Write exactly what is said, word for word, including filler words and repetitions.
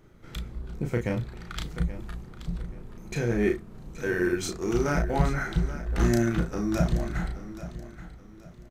If I can. If I can. Okay, there's that one and that one.